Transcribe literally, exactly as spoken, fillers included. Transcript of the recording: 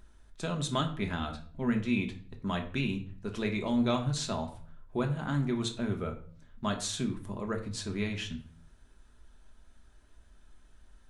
Terms might be had, or indeed it might be that Lady Ongar herself, when her anger was over, might sue for a reconciliation.